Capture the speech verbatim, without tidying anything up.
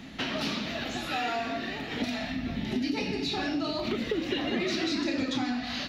So, did you take the trundle? I'm pretty sure she took the trundle.